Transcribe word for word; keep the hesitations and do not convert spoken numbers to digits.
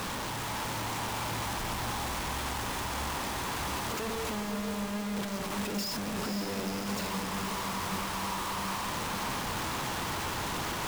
Песня